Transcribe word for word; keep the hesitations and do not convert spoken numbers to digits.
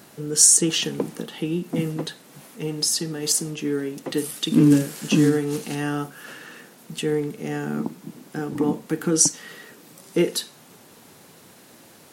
in the session that he and and Sir Mason Jury did together mm. during our during our our block, because it